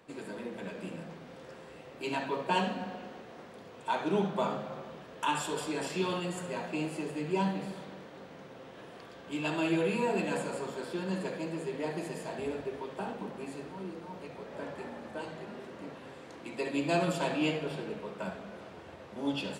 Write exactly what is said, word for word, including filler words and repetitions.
de América Latina. Enacotan agrupa asociaciones de agencias de viajes y la mayoría de las asociaciones de agentes de viajes se salieron de Cotal porque dicen, oye, no, de Cotal que no está, que no sé qué, y terminaron saliéndose de Cotal, muchas.